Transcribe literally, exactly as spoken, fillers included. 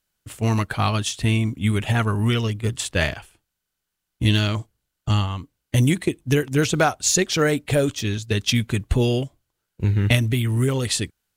form a college team, you would have a really good staff, you know, um, and you could, there, there's about six or eight coaches that you could pull mm-hmm. and be really successful.